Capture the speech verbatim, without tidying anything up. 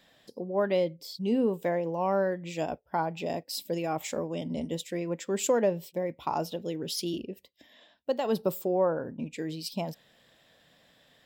awarded new, very large uh, projects for the offshore wind industry, which were sort of very positively received. But that was before New Jersey's Kansas.